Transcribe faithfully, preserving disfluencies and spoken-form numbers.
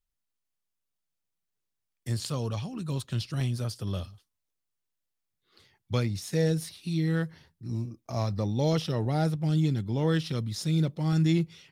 And so the Holy Ghost constrains us to love. But he says here, uh, the Lord shall rise upon you, and the glory shall be seen upon thee,